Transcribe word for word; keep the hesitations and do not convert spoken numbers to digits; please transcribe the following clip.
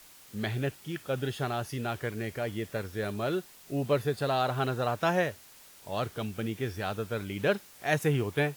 मेहनत की कद्र शनासी ना करने का ये तर्ज अमल ऊपर से चला आ रहा नजर आता है और कंपनी के ज्यादातर लीडर ऐसे ही होते हैं।